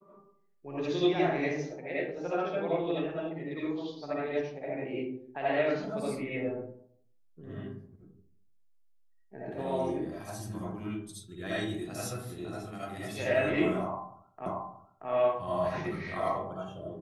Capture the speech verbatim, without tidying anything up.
وان السوق يعني لسه في حاجات، بس انا شايف برضه ان احنا ممكن نديله فرصه السنه الجايه نشوف هيعمل ايه، هل هيعمل صفقات جديده. مم. انت فاهم يعني قصدي؟ حاسس ان هو كل اللي جاي للاسف للاسف مش عارف مش يعمل ايه هيعمل. ويقع. اه اه. اه. يعني وحش قوي.